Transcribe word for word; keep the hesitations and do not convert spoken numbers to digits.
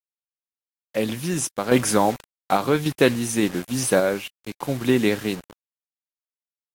Elle vise par exemple à revitaliser le visage et combler les rides.